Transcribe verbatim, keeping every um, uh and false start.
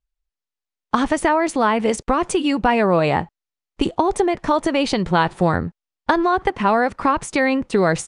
Office Hours Live is brought to you by Aroya, the ultimate cultivation platform. Unlock the power of crop steering through our